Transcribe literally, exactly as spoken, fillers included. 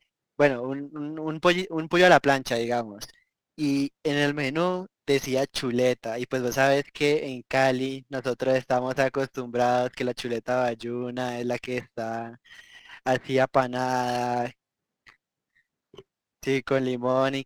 Bueno, un, un, un pollo, un pollo a la plancha, digamos. Y en el menú decía chuleta. Y pues vos sabes que en Cali nosotros estamos acostumbrados que la chuleta bayuna es la que está así apanada, sí, con limón y